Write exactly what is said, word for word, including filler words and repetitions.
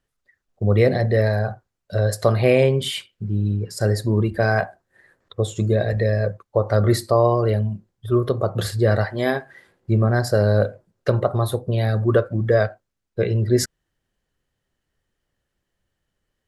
Kemudian ada uh, Stonehenge di Salisbury, Kak. Terus juga ada kota Bristol yang dulu tempat bersejarahnya, di mana se tempat masuknya budak-budak ke Inggris.